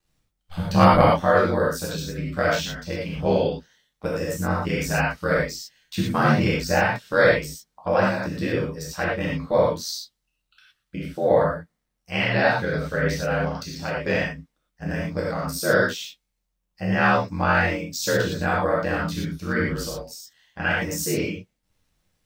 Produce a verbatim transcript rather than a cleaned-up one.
talk about part of the word, such as the depression or taking hold, but it's not the exact phrase. To find the exact phrase, all I have to do is type in quotes before and after the phrase that I want to type in, and then click on search, and now my search is now brought down to three results. And I can see